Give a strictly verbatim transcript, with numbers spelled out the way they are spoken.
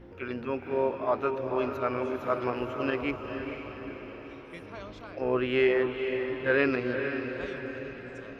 परिंदों को आदत हो इंसानों के साथ मानूस होने की और ये डरे नहीं।